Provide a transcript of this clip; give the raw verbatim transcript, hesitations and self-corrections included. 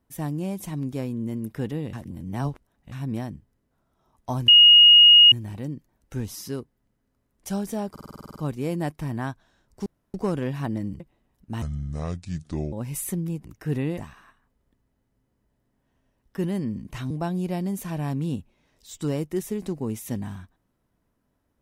상에 잠겨있는 글을 하면 어느 날은 불쑥 저자거리에 나타나 구걸을 하는 만나기도 했습니다. 그를 그는 당방이라는 사람이 수도에 뜻을 두고 있으나